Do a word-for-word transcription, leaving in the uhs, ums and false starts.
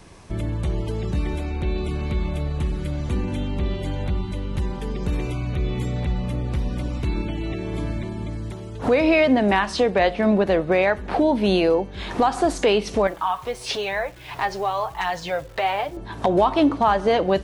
We're here in the master bedroom with a rare pool view, lots of space for an office here, as well as your bed, a walk-in closet with